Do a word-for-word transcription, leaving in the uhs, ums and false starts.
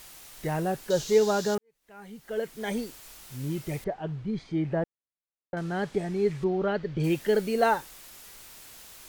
त्याला कसे वागावे काही कळत नाही. मी त्याच्या अगदी शेजारी त्याने जोरात ढेकर दिला.